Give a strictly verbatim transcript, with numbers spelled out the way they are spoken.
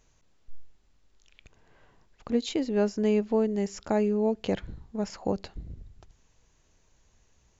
включи звездные войны скайуокер восход